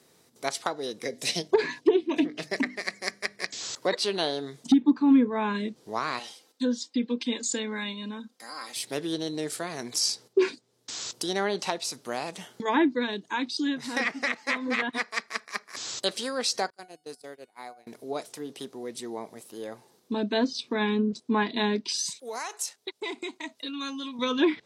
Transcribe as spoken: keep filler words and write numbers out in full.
That's probably a good thing. What's your name? People call me Rye. Why? Because people can't say Rihanna. Gosh, maybe you need new friends. Do you know any types of bread? Rye bread. Actually, I've had people tell me that. If you were stuck on a deserted island, what three people would you want with you? My best friend, my ex. What? And my little brother.